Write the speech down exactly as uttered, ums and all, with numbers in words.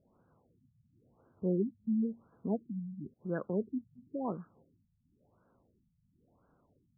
Смотрите, я очень скучала.